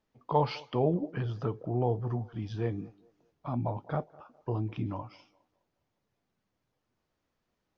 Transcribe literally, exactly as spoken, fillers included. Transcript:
El cos tou és de color bru grisenc, amb el cap blanquinós.